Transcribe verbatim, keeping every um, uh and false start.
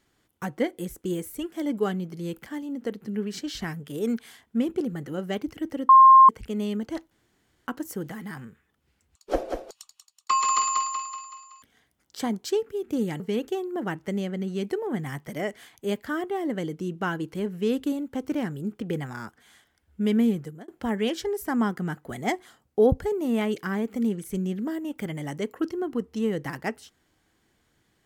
අද S B S Sinhala ගුවන් විදුලියේ කාලීන තොරතුරු විශේෂාංගයෙන් මේ පිළිබඳව වැඩිදුර තොරතුරු ගෙනීමට අප සූදානම්. චැට් ජී පී ටී යන වේගයෙන්ම වර්ධනය වන යෙදුම වන අතර එය කාර්යාලවලදී භාවිතය වේගයෙන් පැතිර යමින් තිබෙනවා. මෙම යෙදුම පර්යේෂණ සමාගමක් වන ඕපන් ඒ අයි ආයතනය විසින් නිර්මාණය කරන ලද කෘතිම බුද්ධිය යොදාගත්